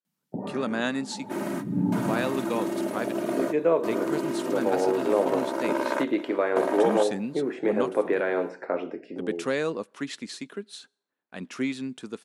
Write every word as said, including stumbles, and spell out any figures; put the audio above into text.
Kill a man in secret. Defile the gods privately. Ludzie dobrzy, take prisoners from ambassadors of foreign states. Stevie kiwając głową i uśmiechem popierając każdy kiwnięcie. The betrayal of priestly secrets and treason to the